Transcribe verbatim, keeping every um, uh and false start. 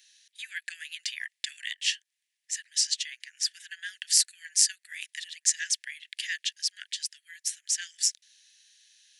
"You are going into your dotage," said Missus Jenkins, with an amount of scorn so great that it exasperated Ketch as much as the words themselves.